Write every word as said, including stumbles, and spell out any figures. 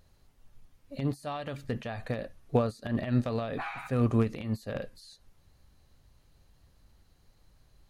Inside of the jacket was an envelope filled with inserts.